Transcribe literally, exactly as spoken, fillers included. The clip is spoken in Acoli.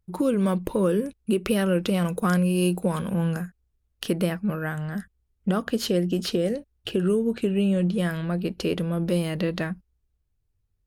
Kul mapol gipito lutino kwangi ki kwon unga ki dek muranga dok kicel kicel kirubo ki ringo dyang ma kitedo maber adada.